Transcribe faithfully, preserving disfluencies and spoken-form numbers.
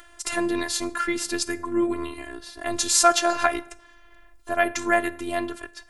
Tenderness increased as they grew in years, and to such a height that I dreaded the end of it.